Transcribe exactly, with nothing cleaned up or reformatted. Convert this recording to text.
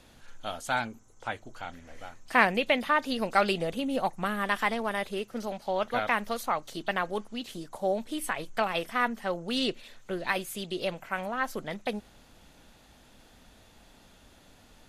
สร้างภัยคุกคามอย่างไรบ้างค่ะนี่เป็นท่าทีของเกาหลีเหนือที่มีออกมานะคะในวันอาทิตย์คุณทรงโพสต์ว่าการทดสอบขีปนาวุธวิถีโค้งพิสัยไกลข้ามทวีปหรือ ไอ ซี บี เอ็ม ครั้งล่าสุดนั้นเป็น